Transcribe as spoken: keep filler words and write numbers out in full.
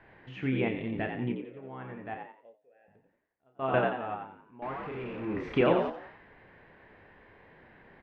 industry and in that individual one, and that also had a lot of uh, marketing skills.